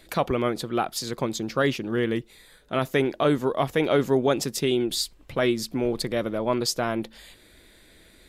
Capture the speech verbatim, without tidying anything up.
a couple of moments of lapses of concentration, really. And I think over I think overall, once a team plays more together, they'll understand